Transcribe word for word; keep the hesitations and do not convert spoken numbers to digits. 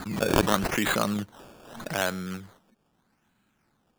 They run through some um,